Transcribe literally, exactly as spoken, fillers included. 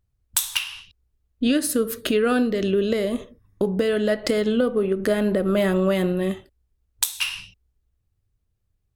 Yusuf Kironde Lule obedo latend lobo Uganda me angwen ne